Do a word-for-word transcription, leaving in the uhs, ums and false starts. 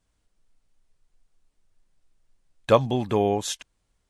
Dumbledore